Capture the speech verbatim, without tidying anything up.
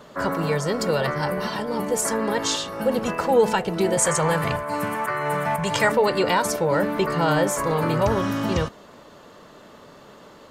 A couple years into it, I thought, wow, I love this so much. Wouldn't it be cool if I could do this as a living? Be careful what you ask for, because lo and behold, you know,